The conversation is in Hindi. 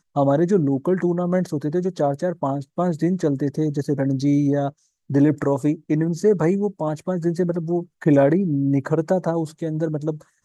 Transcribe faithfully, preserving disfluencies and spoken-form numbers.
हमारे जो लोकल टूर्नामेंट्स होते थे जो चार चार पांच पांच दिन चलते थे, जैसे रणजी या दिलीप ट्रॉफी, इनसे भाई वो पांच पांच दिन से मतलब वो खिलाड़ी निखरता था उसके अंदर, मतलब